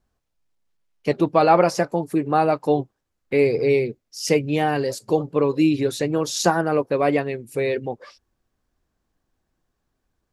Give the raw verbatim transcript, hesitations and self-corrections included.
Que tu palabra sea confirmada con eh, eh, señales, con prodigios. Señor, sana a los que vayan enfermos.